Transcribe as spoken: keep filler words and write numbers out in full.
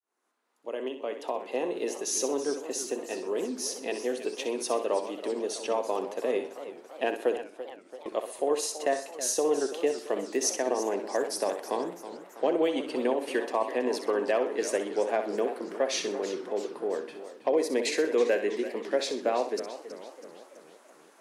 What I mean by top hand is the cylinder, piston, and rings, and here's the chainsaw that I'll be doing this job on today. And for a Force Tech cylinder kit from discount online parts dot com, one way you can know if your top hand is burned out is that you will have no compression when you pull the cord. Always make sure though that the decompression valve is